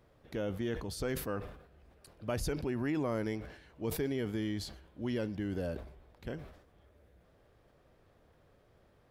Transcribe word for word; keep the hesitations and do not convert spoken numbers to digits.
uh, vehicle safer. By simply relining with any of these, we undo that, okay?